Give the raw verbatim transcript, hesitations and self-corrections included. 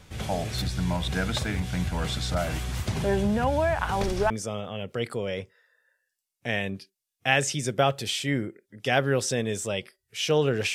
Pulse is the most devastating thing to our society. There's nowhere I would rather. He's on, on a breakaway, and as he's about to shoot, Gabrielson is like shoulder to shoulder